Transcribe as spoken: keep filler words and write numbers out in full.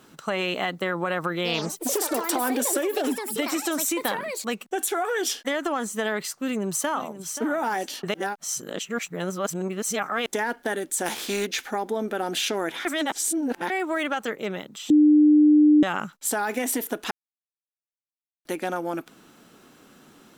play at their whatever games. It's just not time to see them. They just don't see them. Like, that's right. They're the ones that are excluding themselves. Right. They doubt that it's a huge problem, but I'm sure it has. Very worried about their image. Yeah. So I guess if the they're going to want to